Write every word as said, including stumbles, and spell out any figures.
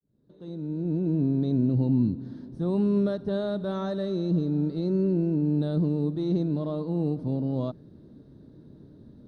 منهم ثم تاب عليهم إنه بهم رؤوف رحيم